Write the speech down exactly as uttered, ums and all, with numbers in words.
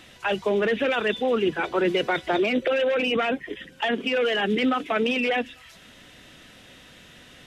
al Congreso de la República por el departamento de Bolívar han sido de las mismas familias